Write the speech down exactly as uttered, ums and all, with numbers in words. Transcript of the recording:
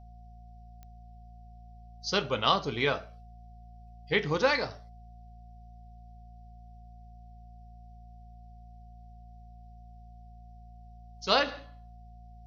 Sir बना तो लिया, हिट हो जाएगा? सर